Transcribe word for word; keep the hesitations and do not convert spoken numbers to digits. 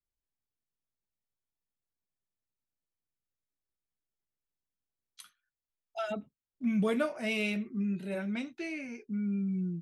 Ah, bueno, eh, mm, realmente mm,